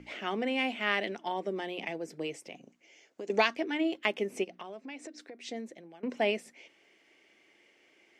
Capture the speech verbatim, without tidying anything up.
how many I had and all the money I was wasting. With Rocket Money, I can see all of my subscriptions in one place